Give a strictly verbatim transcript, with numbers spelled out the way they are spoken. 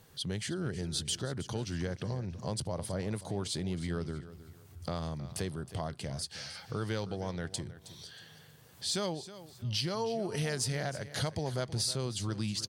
So make sure and subscribe to Culture Jacked on, on Spotify, and of course any of your other um, favorite podcasts are available on there too. So Joe has had a couple of episodes released